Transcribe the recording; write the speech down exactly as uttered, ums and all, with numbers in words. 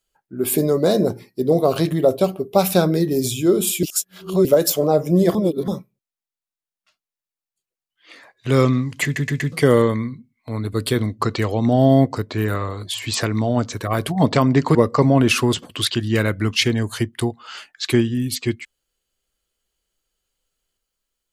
le phénomène, et donc un régulateur peut pas fermer les yeux sur ce qui va être son avenir demain. Le, tu, tu, tu, tu, que, on évoquait donc côté roman, côté euh, suisse-allemand, et cetera. Et tout. En termes d'éco, tu vois comment les choses pour tout ce qui est lié à la blockchain et au crypto? Est-ce que, est-ce que tu